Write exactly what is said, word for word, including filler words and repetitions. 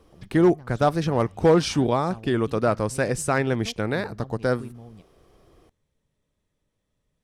כאילו, כתבתי שם על כל שורה, כאילו, אתה יודע, אתה עושה assign למשתנה, אתה כותב